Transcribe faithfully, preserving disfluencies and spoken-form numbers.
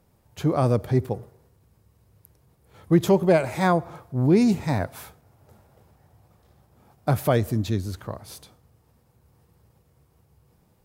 to other people. We talk about how we have a faith in Jesus Christ.